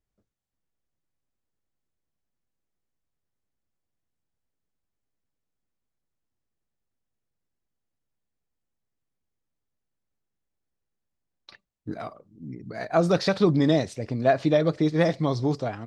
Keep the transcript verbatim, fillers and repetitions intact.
لا، قصدك شكله ابن ناس، لكن لا، في لعيبه كتير طلعت مظبوطه يا عم.